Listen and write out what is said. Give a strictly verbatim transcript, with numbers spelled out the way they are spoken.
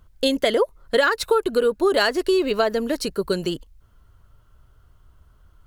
ఇంతలో, రాజ్కోట్ గ్రూపు రాజకీయ వివాదంలో చిక్కుకుంది.